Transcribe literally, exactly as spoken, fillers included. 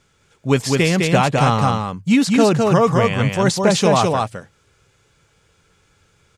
With Stamps dot com. Use code, Use code program, program for a special, special offer. offer.